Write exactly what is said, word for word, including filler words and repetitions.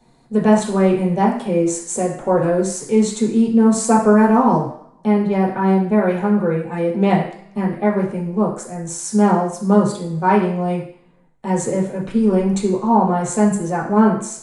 The best way in that case, said Porthos, is to eat no supper at all. And yet I am very hungry, I admit, and everything looks and smells most invitingly, as if appealing to all my senses at once.